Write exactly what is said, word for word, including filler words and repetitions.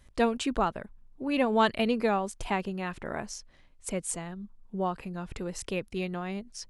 "Don't you bother. We don't want any girls tagging after us," said Sam, walking off to escape the annoyance.